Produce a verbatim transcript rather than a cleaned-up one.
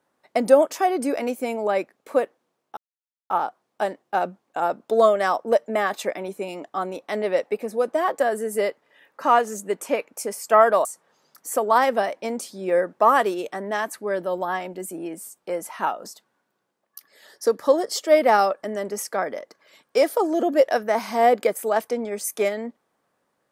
And don't try to do anything like put uh, an, a, a blown out lip match or anything on the end of it, because what that does is it causes the tick to startle saliva into your body, and that's where the Lyme disease is housed. So pull it straight out and then discard it. If a little bit of the head gets left in your skin,